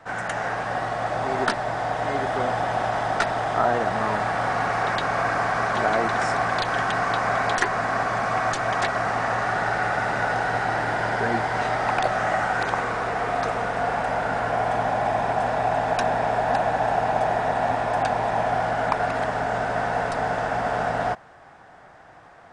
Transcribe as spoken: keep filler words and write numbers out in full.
Maybe, maybe so. I don't know. Lights. Brake.